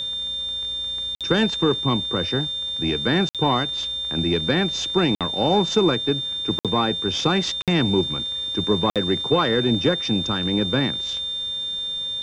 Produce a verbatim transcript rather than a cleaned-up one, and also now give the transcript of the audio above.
Transfer pump pressure, the advanced parts, and the advanced spring are all selected to provide precise cam movement, to provide required injection timing advance.